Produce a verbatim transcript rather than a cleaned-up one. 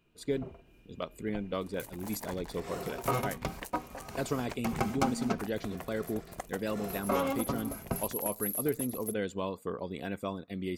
It's good. There's about three hundred dogs that at least I like so far today. Alright, that's where I'm at, game. If you do want to see my projections in player pool, they're available down below on Patreon. Also offering other things over there as well for all the N F L and N B A